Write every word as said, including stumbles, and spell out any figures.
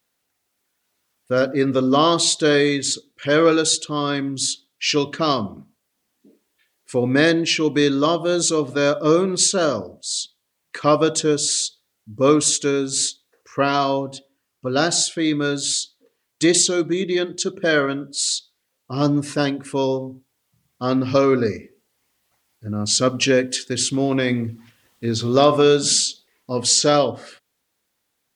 that in the last days perilous times shall come, for men shall be lovers of their own selves, covetous, boasters, proud, blasphemers, disobedient to parents, unthankful, unholy. And our subject this morning is lovers of self.